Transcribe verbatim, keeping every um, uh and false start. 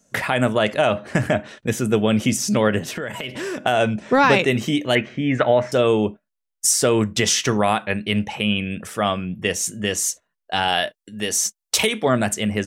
kind of like, oh, this is the one he snorted, right? Um, right. But then he like he's also so distraught and in pain from this this uh, this tapeworm that's in his